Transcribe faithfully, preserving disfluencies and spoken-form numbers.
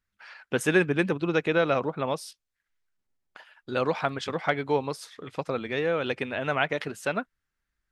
بس اللي اللي انت بتقوله ده كده، لا هروح لمصر، لا هروح، مش هروح حاجه جوه مصر الفتره اللي جايه، ولكن انا معاك اخر السنه